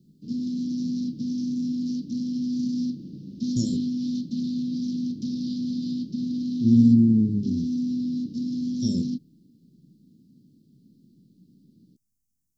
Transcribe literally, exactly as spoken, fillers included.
はい。うーん。はい。